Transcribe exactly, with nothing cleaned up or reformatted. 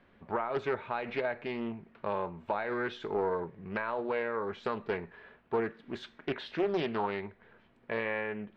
browser hijacking um, virus or malware or something, but it was extremely annoying, and